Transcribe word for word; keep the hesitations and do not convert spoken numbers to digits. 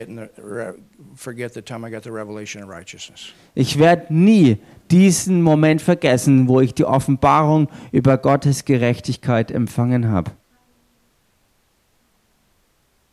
Ich werde nie diesen Moment vergessen, wo ich die Offenbarung über Gottes Gerechtigkeit empfangen habe.